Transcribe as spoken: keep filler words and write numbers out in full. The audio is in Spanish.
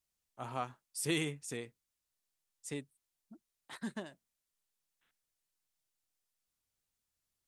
Ajá, sí, sí, sí.